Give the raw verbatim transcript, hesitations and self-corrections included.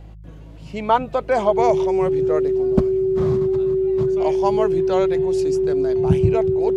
সীমান্ততে হ'ব অসমৰ ভিতৰত একো নহয় অসমৰ ভিতৰত একো সিস্টেম নাই বাহিৰত ক'ত